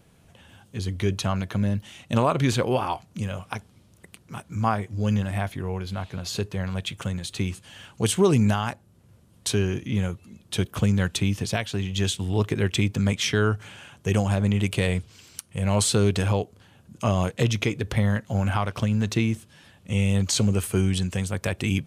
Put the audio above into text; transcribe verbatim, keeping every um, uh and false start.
is a good time to come in. And a lot of people say, wow, you know, I, my, my one and a half year old is not going to sit there and let you clean his teeth. Well, it's really not to, you know, to clean their teeth. It's actually to just look at their teeth and make sure they don't have any decay, and also to help uh, educate the parent on how to clean the teeth and some of the foods and things like that to eat